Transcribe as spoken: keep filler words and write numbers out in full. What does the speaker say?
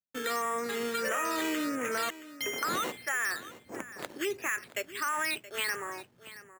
Long, long, long. Awesome. You tapped the taller animal. Animal.